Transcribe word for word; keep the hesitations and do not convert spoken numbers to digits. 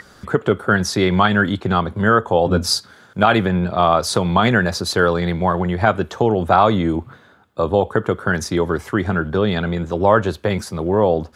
Cryptocurrency, a minor economic miracle that's not even uh, so minor necessarily anymore. When you have the total value of all cryptocurrency over three hundred billion, I mean, the largest banks in the world